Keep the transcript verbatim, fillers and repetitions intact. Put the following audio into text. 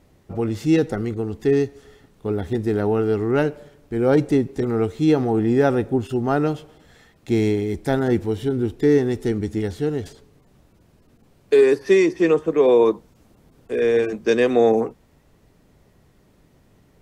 Policía, también con ustedes, con la gente de la Guardia Rural, pero hay te tecnología, movilidad, recursos humanos que están a disposición de ustedes en estas investigaciones. Eh, sí, sí, nosotros eh, tenemos